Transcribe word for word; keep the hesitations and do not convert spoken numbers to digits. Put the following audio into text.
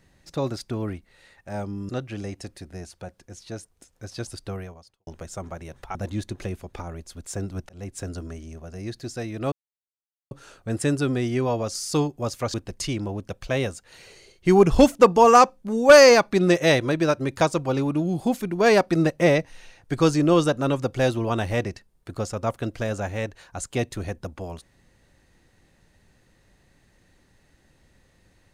It's told a story, um, not related to this, but it's just it's just a story I was told by somebody at Par that used to play for Pirates with Sen with the late Senzo Meyiwa. They used to say, you know, when Senzo Meyiwa was so was frustrated with the team or with the players, he would hoof the ball up way up in the air. Maybe that Mikasa ball, he would hoof it way up in the air because he knows that none of the players will want to head it, because South African players are, head, are scared to head the ball.